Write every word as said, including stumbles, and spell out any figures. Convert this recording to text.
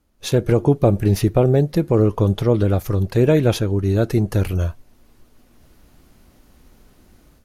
Se preocupan principalmente por el control de la frontera y la seguridad interna.